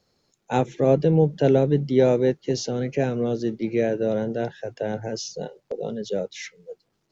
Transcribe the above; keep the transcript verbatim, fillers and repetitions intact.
افراد مبتلا به دیابت کسانی که امراض دیگر دارند در خطر هستند. خدا نجاتشون بده.